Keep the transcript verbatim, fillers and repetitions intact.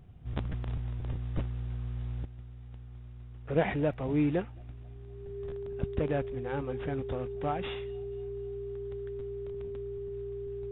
رحلة طويلة ابتدأت من عام ألفين وثلاثة عشر